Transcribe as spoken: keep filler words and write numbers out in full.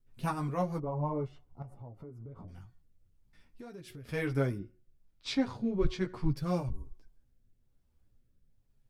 که همراه باهاش از حافظ بخونم. یادش بخیر دایی، چه خوب و چه کوتاه بود.